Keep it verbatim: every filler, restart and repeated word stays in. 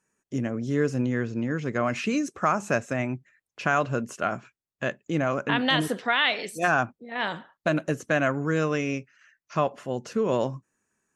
you know, years and years and years ago. And she's processing childhood stuff. Uh, you know, and, I'm not and, surprised. Yeah. Yeah. And it's been a really helpful tool